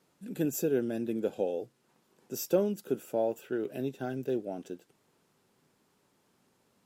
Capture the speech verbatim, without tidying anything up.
Didn't consider mending the hole. The stones could fall through any time they wanted.